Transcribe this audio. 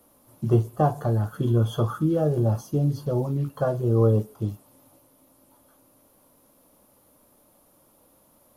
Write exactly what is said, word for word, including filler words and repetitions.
Destaca la "Filosofía de la ciencia única" de Goethe.